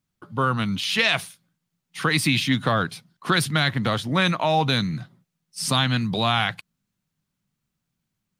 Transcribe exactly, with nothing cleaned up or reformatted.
Berman, Chef, Tracy Shukart, Chris McIntosh, Lynn Alden, Simon Black,